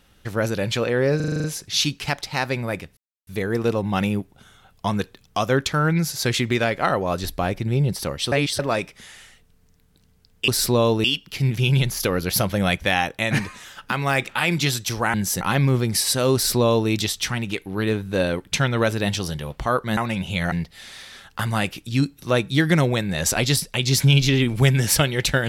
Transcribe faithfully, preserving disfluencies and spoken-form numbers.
of residential areas, she kept having like very little money on the other turns. So she'd be like, all right, well, I'll just buy a convenience store. So she said like slowly eight convenience stores or something like that. And I'm like, I'm just drowning. I'm moving so slowly, just trying to get rid of the, turn the residentials into apartments, drowning here. And I'm like, you, like, you're going to win this. I just, I just need you to win this on your turn.